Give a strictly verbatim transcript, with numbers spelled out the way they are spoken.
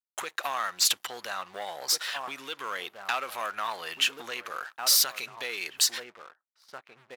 quick arms to pull down walls. We liberate, out of our knowledge, labor, sucking babes.